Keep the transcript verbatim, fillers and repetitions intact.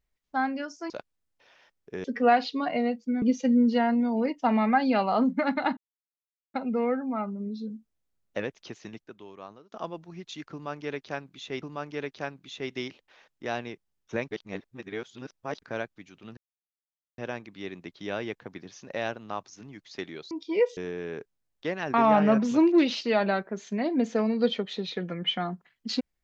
Sen diyorsun ki Eee sıkılaşma evet mi, bilgisayar incelme olayı tamamen yalan. Doğru mu anlamışım? Evet, kesinlikle doğru anladın ama bu hiç yıkılman gereken bir şey, yıkılman gereken bir şey değil. Yani Flankback biliyorsunuz, yıkarak vücudunun herhangi bir yerindeki yağı yakabilirsin eğer nabzın yükseliyorsa. Ki Ee, genelde Aa, yağ yakmak nabzın bu için işle alakası ne? Mesela onu da çok şaşırdım şu an.